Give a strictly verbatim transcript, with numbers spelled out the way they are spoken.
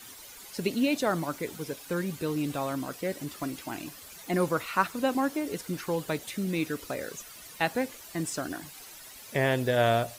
So the E H R market was a thirty billion dollars market in twenty twenty, and over half of that market is controlled by two major players, Epic and Cerner. And uh,